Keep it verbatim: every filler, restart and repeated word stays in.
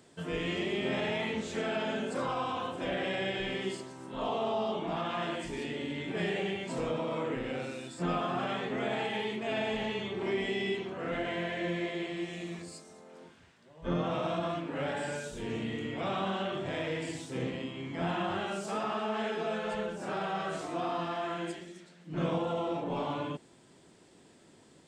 The Ancient of Days, Almighty, victorious, thy great name we praise. Unresting, unhasting, and silent as light, no